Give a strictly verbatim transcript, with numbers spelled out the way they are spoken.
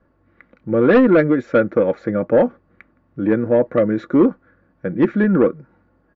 Malay Language Centre of Singapore, Lianhua Primary School, and Evelyn Road.